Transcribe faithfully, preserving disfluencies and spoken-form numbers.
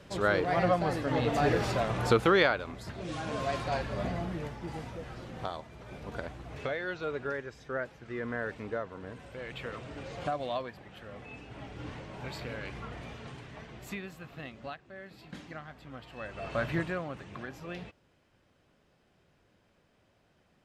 That's right. One of them was for me too, so. So three items. Wow. Okay. Bears are the greatest threat to the American government. Very true. That will always be true. They're scary. See, this is the thing. Black bears, you, you don't have too much to worry about. But if you're dealing with a grizzly,